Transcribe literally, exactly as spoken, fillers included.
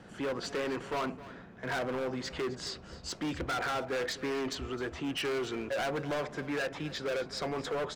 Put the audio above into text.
feel to stand in front and having all these kids speak about how their experiences with their teachers. And I would love to be that teacher that someone talks